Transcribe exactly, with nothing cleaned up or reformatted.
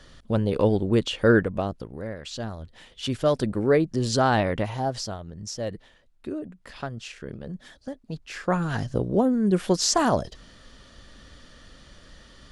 When the old witch heard about the rare salad, she felt a great desire to have some, and said, "Good countryman, let me try the wonderful salad."